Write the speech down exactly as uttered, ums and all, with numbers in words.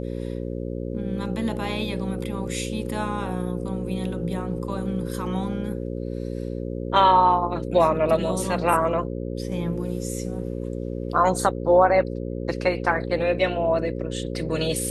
una bella paella come prima uscita con un vinello bianco e un jamon Ah, con buono frutti l'amon d'oro. serrano. Sì, è buonissimo. Ha un sapore, per carità, anche noi abbiamo dei prosciutti buonissimi.